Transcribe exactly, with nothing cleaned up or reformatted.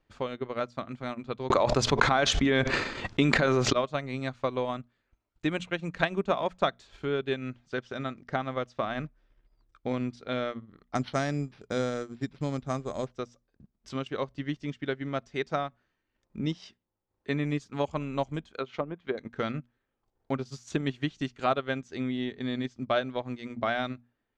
Folge bereits von Anfang an unter Druck. Auch das Pokalspiel in Kaiserslautern ging ja verloren. Dementsprechend kein guter Auftakt für den selbsternannten Karnevalsverein. Und äh, anscheinend äh, sieht es momentan so aus, dass zum Beispiel auch die wichtigen Spieler wie Mateta nicht in den nächsten Wochen noch mit, also schon mitwirken können. Und es ist ziemlich wichtig, gerade wenn es irgendwie in den nächsten beiden Wochen gegen Bayern